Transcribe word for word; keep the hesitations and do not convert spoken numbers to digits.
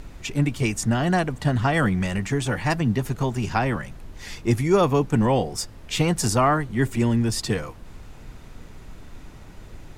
which indicates nine out of ten hiring managers are having difficulty hiring. If you have open roles, chances are you're feeling this too.